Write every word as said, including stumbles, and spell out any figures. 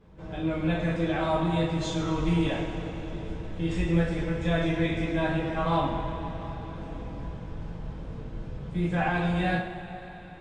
المملكة العربية السعودية في خدمة حجاج بيت الله الحرام في فعاليات